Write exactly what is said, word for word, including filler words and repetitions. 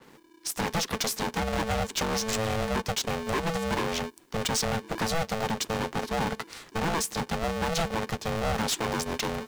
Strateczka czystoty nadal wciąż brzmi anegdotycznie, nawet w Paryżu. Tymczasem, jak pokazuje teoretyczny raport Work, rola strategia w błędzie marketingu rosła do znaczenia.